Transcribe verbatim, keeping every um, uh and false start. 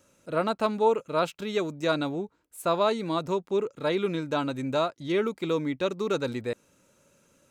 ರಣಥಂಬೋರ್ ರಾಷ್ಟ್ರೀಯ ಉದ್ಯಾನವು ಸವಾಯಿ ಮಾಧೋಪುರ್ ರೈಲು ನಿಲ್ದಾಣದಿಂದ ಏಳು ಕಿಲೋಮೀಟರ್ ದೂರದಲ್ಲಿದೆ.